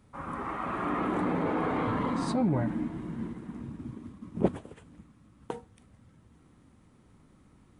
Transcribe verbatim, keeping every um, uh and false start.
somewhere.